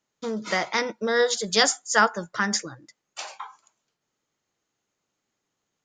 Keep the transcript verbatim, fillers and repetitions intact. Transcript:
that emerged just south of Puntland.